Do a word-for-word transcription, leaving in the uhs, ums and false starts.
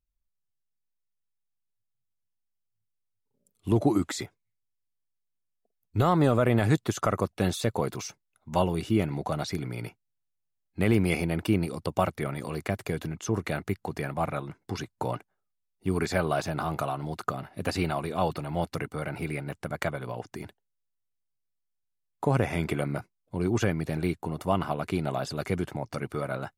Luku yksi. Naamiovärinä hyttyskarkotteen sekoitus valui hien mukana silmiini. Nelimiehinen kiinniottopartioni oli kätkeytynyt surkean pikkutien varrella pusikkoon, juuri sellaiseen hankalaan mutkaan, että siinä oli auton ja moottoripyörän hiljennettävä kävelyvauhtiin. Kohdehenkilömme oli useimmiten liikkunut vanhalla kiinalaisella kevytmoottoripyörällä,